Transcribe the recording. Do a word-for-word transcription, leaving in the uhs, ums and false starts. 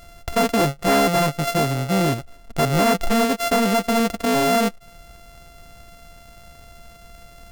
Special Powers Officers indeed, but more private soldiers